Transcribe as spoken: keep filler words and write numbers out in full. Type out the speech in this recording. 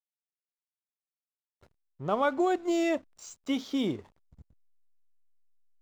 новогодние стихи